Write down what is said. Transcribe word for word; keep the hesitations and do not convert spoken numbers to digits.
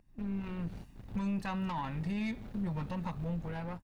อืมมึงจำหนอนที่อยู่บนต้นผักบุ้งกูได้ปะ